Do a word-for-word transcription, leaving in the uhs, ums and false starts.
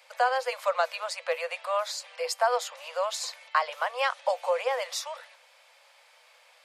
Portadas de informativos y periódicos de Estados Unidos, Alemania o Corea del Sur.